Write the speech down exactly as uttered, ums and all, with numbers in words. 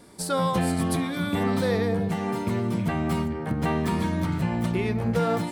sources to live in the